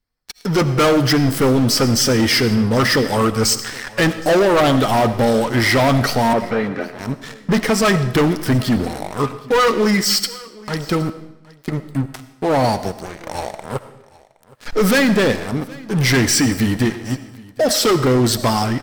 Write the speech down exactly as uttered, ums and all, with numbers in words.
The Belgian film sensation, martial artist, and all-around oddball Jean-Claude Van Damme, because I don't think you are, or at least, I don't think you probably are. Van Damme, J C V D, also goes by